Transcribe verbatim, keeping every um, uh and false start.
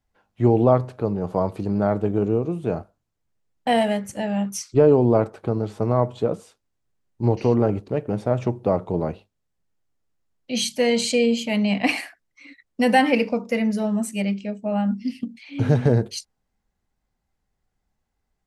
Yollar tıkanıyor falan filmlerde görüyoruz ya. Evet, evet. Ya yollar tıkanırsa ne yapacağız? Motorla gitmek mesela çok daha kolay. İşte şey hani neden helikopterimiz olması gerekiyor falan.